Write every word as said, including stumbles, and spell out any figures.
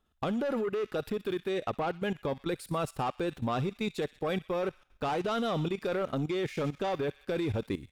અંડરવુડે કથિત રીતે એપાર્ટમેન્ટ કોમ્પ્લેક્સમાં સ્થાપિત માહિતી ચેકપોઇન્ટ પર કાયદાના અમલીકરણ અંગે શંકા વ્યક્ત કરી હતી.